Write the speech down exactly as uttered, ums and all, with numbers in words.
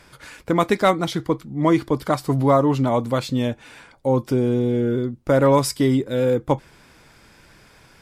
Tematyka naszych pod, moich podcastów była różna od właśnie od y, perelowskiej y, pop